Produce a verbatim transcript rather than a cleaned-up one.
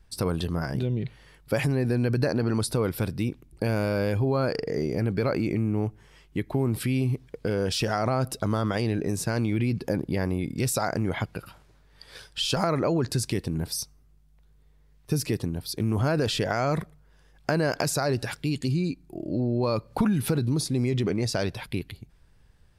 المستوى الجماعي. جميل. فإحنا إذا بدأنا بالمستوى الفردي آه هو أنا برأيي إنه يكون فيه آه شعارات أمام عين الإنسان يريد أن يعني يسعى أن يحققها. الشعار الأول تزكية النفس. تزكية النفس إنه هذا شعار أنا أسعى لتحقيقه وكل فرد مسلم يجب أن يسعى لتحقيقه.